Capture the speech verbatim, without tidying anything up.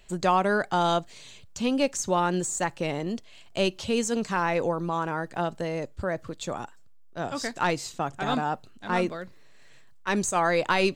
the daughter of Tenggeksuan the Second, a Keizunkai or monarch of the Purepuchua. Oh, okay. I fucked that I'm, up. I'm I, on board. I'm sorry. I